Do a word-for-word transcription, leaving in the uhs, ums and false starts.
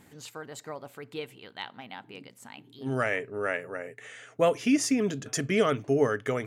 for this girl to forgive you, that might not be a good sign either. Right, right, right. Well, he seemed to be on board going